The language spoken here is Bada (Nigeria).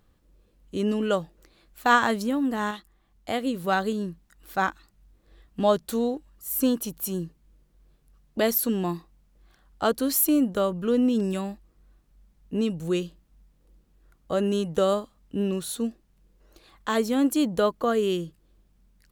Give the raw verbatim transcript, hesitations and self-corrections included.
E nous lo fa avion ga er ivoirien fa motu sin titi kpesumo otu sin do blu ninyon ni bue oni do nusu avion di doko e